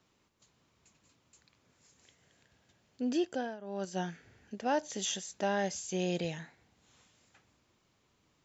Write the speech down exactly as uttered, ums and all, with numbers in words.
дикая роза двадцать шестая серия